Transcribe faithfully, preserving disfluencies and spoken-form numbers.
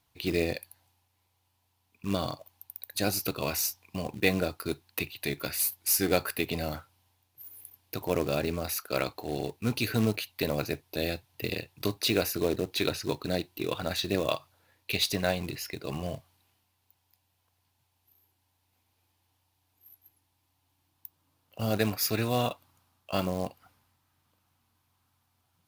的で、まあ、ジャズとかはもう勉学的というか数学的なところがありますから、こう、向き不向きっていうのが絶対あって、どっちがすごい、どっちがすごくないっていうお話では決してないんですけども、ああ、でもそれは、あの、